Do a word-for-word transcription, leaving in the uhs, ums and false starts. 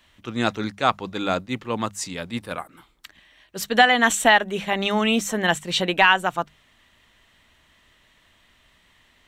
sottolineato il capo della diplomazia di Teheran. L'ospedale Nasser di Khan Yunis, nella striscia di Gaza, ha fatto